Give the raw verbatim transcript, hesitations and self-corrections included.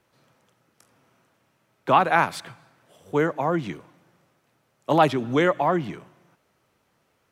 God asked, where are you? Elijah, where are you?